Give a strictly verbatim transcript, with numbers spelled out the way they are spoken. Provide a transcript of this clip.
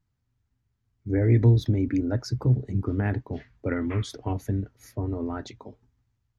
Variables may be lexical and grammatical, but are most often phonological.